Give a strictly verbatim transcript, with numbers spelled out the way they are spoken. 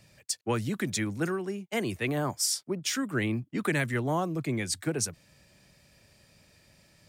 Well, you can do literally anything else. With TruGreen, you can have your lawn looking as good as a